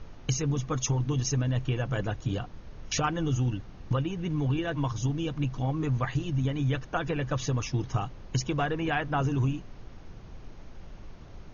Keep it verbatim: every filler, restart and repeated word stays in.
इसे मुझ पर छोड़ दो जिसे मैंने अकेला पैदा किया। शान नुज़ूल, वलीद बिन मुगीरा मखज़ूमी अपनी कौम में वहीद यानी यकता के लक़ब से मशहूर था। इसके बारे में आयत नाजिल हुई,